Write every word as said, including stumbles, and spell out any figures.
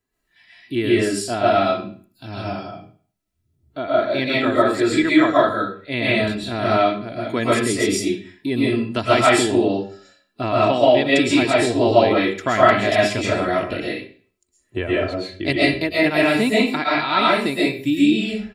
is um, uh, uh, Andrew Garfield's Peter, Peter Parker and uh, uh, Gwen, Gwen Stacy in, in the high school, uh, hall, empty high school hallway trying to ask each other out on a date. Yeah, yeah. And, and, and, and, and I think I, I think the